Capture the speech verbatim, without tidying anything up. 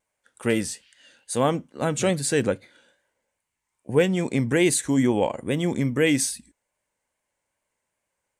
Crazy. So I'm I'm trying to say, like, when you embrace who you are, when you embrace